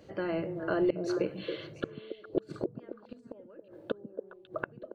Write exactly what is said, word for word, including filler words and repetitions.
रहता है लिप्स पे, उसको भी आई एम लुकिंग फॉरवर्ड। तो अभी तो